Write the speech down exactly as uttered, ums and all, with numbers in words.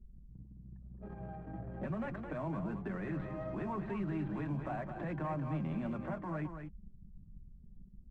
In the next film of this series, we will see these wind facts take on meaning in the preparation